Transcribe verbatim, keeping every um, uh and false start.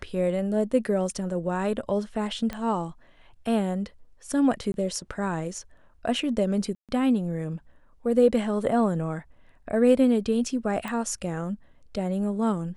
Puritan led the girls down the wide, old-fashioned hall and, somewhat to their surprise, ushered them into the dining room, where they beheld Eleanor, arrayed in a dainty white house gown, dining alone.